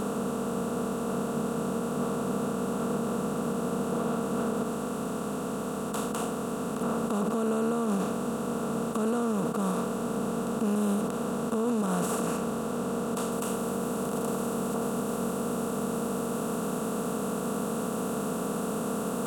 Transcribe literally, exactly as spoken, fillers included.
Ọ̀kan lọlọ́run, Ọlọ́run kan ni ó máa sìn.